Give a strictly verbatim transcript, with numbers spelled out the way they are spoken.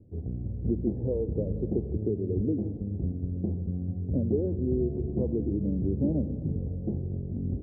which is held by sophisticated elites. And their view is that the public is a dangerous enemy.